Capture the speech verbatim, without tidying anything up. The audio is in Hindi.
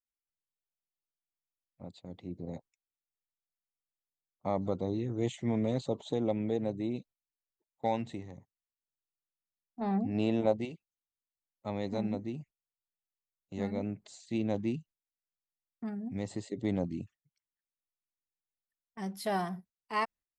अच्छा ठीक है। आप बताइए, विश्व में सबसे लंबी नदी कौन सी है? हाँ। नील नदी, अमेजन हाँ। नदी, हाँ। यगंसी नदी, हाँ। मिसिसिपी नदी। अच्छा।